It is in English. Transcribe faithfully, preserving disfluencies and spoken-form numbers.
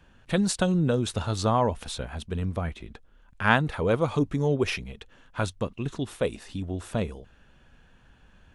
Kenstone knows the Hussar officer has been invited, and, however hoping or wishing it, has but little faith he will fail.